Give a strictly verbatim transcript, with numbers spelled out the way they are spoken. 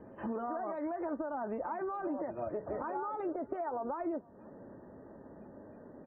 Lekker, lekker zo, Ravi. Hij maakt het. Hij maakt het zelf. Hij is